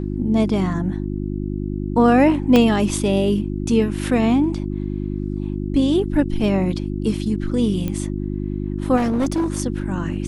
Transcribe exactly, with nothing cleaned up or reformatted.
Madame, or may I say, dear friend, be prepared, if you please, for a little surprise.